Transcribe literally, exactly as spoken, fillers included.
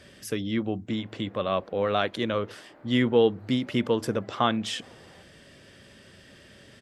So you will beat people up, or like, you know, you will beat people to the punch.